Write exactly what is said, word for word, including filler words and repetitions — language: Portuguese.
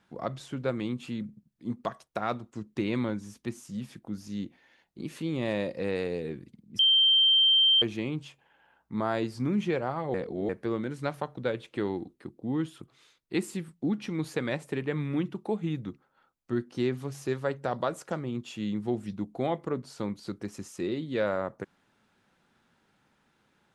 absurdamente impactado por temas específicos e, enfim, é, é isso é a gente, mas no geral, é, ou, é, pelo menos na faculdade que eu, que eu curso, esse último semestre ele é muito corrido, porque você vai estar basicamente envolvido com a produção do seu T C C e a